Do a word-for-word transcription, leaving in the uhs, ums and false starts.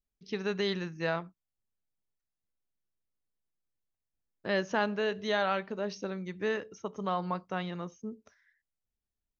Fikirde değiliz ya. Ee, sen de diğer arkadaşlarım gibi satın almaktan yanasın.